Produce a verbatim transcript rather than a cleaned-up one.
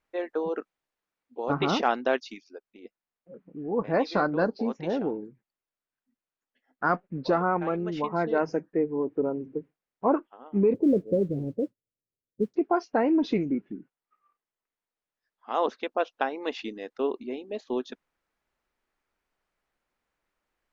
Door हाँ बहुत ही हाँ, शानदार चीज लगती है। वो है एनीवेयर डोर शानदार चीज बहुत ही है वो। शानदार। आप और जहाँ मन टाइम मशीन वहां से, जा सकते हो तुरंत। और हाँ मेरे को लगता है जहां तक उसके पास टाइम मशीन भी थी। हाँ उसके पास टाइम मशीन है, तो यही मैं सोच